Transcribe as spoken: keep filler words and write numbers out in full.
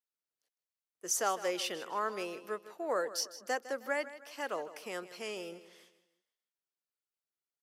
The Salvation Army reports that the Red Kettle campaign